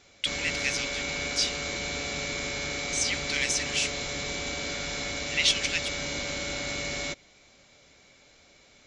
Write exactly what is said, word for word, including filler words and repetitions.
tous les trésors du monde entier. Si on te laissait le choix, l'échangerais-tu?